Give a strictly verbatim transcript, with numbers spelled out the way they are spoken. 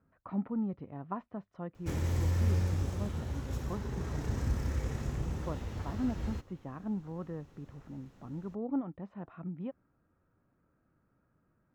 komponierte er, was das Zeug hielt, wofür er bis heute ein der größten Komponisten. Vor zweihundertfünfzig Jahren wurde Beethoven in Bonn geboren und deshalb haben wir